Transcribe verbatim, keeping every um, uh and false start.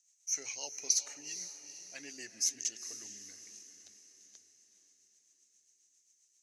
Für Harper's Queen eine Lebensmittelkolumne.